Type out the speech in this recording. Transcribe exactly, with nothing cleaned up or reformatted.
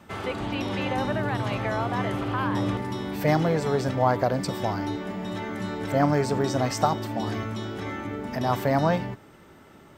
sixty feet over the runway, girl. That is hot. Family is the reason why I got into flying. Family is the reason I stopped flying. And now family